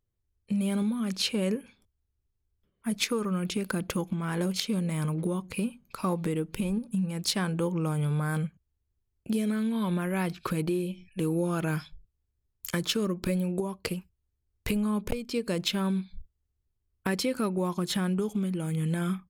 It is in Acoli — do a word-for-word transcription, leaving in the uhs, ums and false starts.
Nino mo acel ma curune tye ka tuk malo ci oneno gwoki ka obedo piny inget canduk lonyo man. Gin angö marac kwedi luwora? Acuru penyo gwoki. Pi ngö pe itye ka cam? Atye ka gwoko canduk me lonyona.